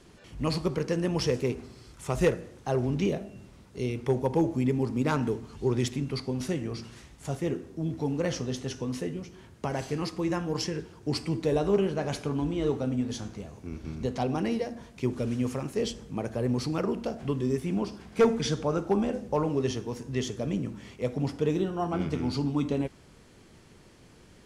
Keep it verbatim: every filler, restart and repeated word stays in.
Nós o que pretendemos é que facer algún día, eh, pouco a pouco iremos mirando os distintos concellos, facer un congreso destes concellos para que nos poidamos ser os tuteladores da gastronomía do Camiño de Santiago. Uh-huh. De tal maneira que o Camiño francés marcaremos unha ruta onde decimos que é o que se pode comer ao longo dese, dese camiño. E como os peregrinos normalmente uh-huh. consumen moita enerxía,